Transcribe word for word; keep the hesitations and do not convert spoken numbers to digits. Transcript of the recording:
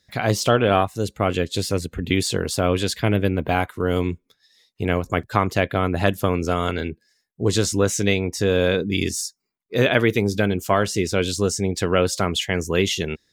I started off this project just as a producer. So I was just kind of in the back room, you know, with my Comtech on, the headphones on, and was just listening to these, everything's done in Farsi. So I was just listening to Rostam's translation.